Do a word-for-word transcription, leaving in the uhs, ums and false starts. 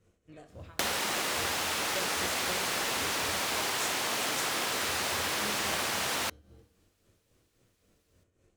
And therefore have